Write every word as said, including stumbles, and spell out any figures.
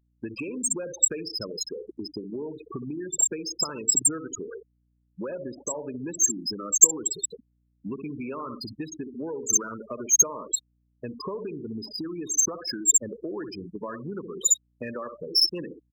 The James Webb Space Telescope is the world's premier space science observatory. Webb is solving mysteries in our solar system, looking beyond to distant worlds around other stars, and probing the mysterious structures and origins of our universe and our place in it.